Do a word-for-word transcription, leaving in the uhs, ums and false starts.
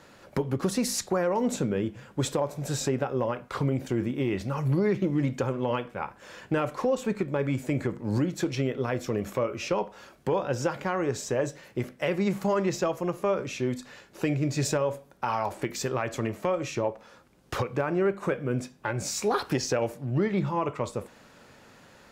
But because he's square onto me, we're starting to see that light coming through the ears, and I really, really don't like that. Now, of course, we could maybe think of retouching it later on in Photoshop, but as Zach Arias says, if ever you find yourself on a photo shoot thinking to yourself, ah, I'll fix it later on in Photoshop, put down your equipment and slap yourself really hard across the